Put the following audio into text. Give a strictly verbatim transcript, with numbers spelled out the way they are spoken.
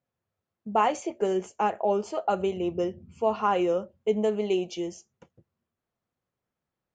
Bicycles are also available for hire in the villages.